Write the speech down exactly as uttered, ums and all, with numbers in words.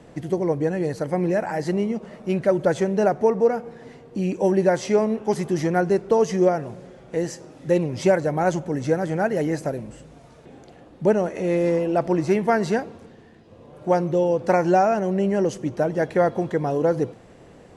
Instituto Colombiano de Bienestar Familiar a ese niño, incautación de la pólvora y obligación constitucional de todo ciudadano es denunciar, llamar a su Policía Nacional y ahí estaremos. Bueno, eh, la Policía de Infancia, cuando trasladan a un niño al hospital ya que va con quemaduras de